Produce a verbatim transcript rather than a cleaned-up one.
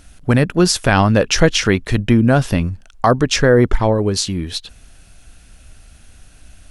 When it was found that treachery could do nothing, arbitrary power was used.